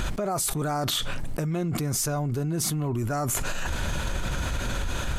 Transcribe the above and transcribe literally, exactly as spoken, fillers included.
para assegurar a manutenção da nacionalidade